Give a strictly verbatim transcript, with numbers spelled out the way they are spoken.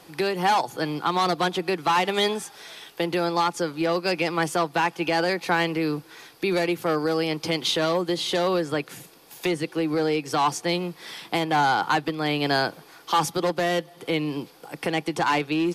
good health. And I'm on a bunch of good vitamins, been doing lots of yoga, getting myself back together, trying to be ready for a really intense show. This show is like physically really exhausting, and uh, I've been laying in a hospital bed in connected to I Vs